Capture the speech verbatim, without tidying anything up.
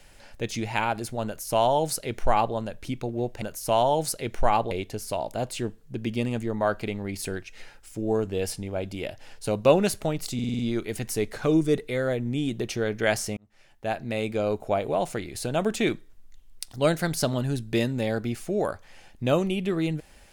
that you have is one that solves a problem that people will pay, that solves a problem to solve. That's your the beginning of your marketing research for this new idea. So bonus points to you if it's a COVID era need that you're addressing. That may go quite well for you. So number two, learn from someone who's been there before. No need to reinvent.